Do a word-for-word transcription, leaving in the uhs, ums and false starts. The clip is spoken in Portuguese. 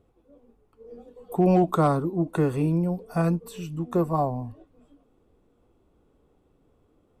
Colocar o carrinho antes do cavalo.